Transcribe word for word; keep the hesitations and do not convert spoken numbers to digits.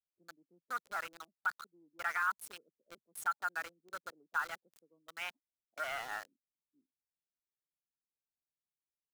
quindi tutto carino, un sacco di, di ragazzi e, e possiate andare in giro per l'Italia che secondo me eh,